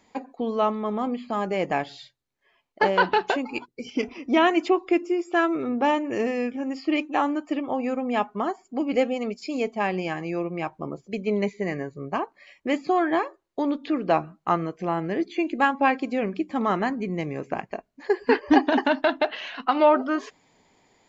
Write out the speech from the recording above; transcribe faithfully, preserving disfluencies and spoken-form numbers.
kullanmama müsaade eder. Eee, çünkü yani çok kötüysem ben, eee, hani, sürekli anlatırım, o yorum yapmaz. Bu bile benim için yeterli yani yorum yapmaması. Bir dinlesin en azından ve sonra unutur da anlatılanları. Çünkü ben fark ediyorum ki tamamen dinlemiyor zaten. Ama orada